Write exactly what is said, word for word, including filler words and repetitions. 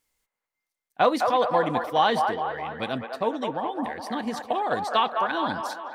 I always call it Marty McFly's DeLorean, but I'm totally wrong there. It's not his car. It's Doc Brown's.